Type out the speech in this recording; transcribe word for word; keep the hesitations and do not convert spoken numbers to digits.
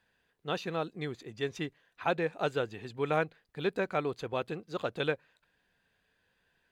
ናሽናል ኒውስ ኤጀንሲ ሓደ ኣዛዚ ሂዝቡላህን ክልተ ካልኦት ሰባትን ዝቐተለ